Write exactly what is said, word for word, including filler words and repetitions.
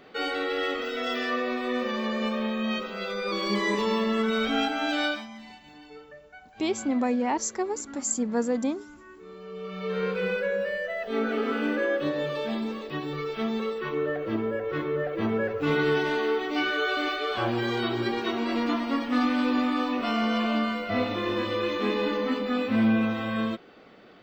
Песня Боярского «Спасибо за день».